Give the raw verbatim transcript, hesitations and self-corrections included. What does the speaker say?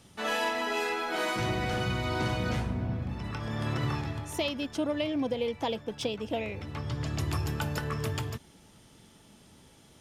செய்திச் சுருளில் முதலில் தலைப்புச் செய்திகள்.